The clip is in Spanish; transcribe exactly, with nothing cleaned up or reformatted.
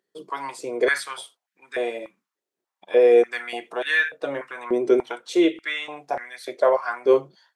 pues mis ingresos de, eh, de mi proyecto, mi emprendimiento en dropshipping. También estoy trabajando